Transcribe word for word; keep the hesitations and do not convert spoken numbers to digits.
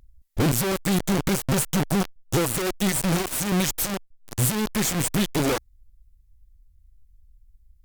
Und so wie du bist, bist du gut. Wer fällt diesen Hut für mich zu? Seh dich im Spiegel.